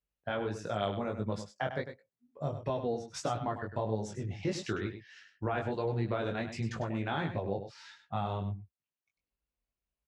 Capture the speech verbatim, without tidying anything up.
That was uh, one of the most epic uh, bubbles, stock market bubbles in history, rivaled only by the nineteen twenty-nine bubble. Um,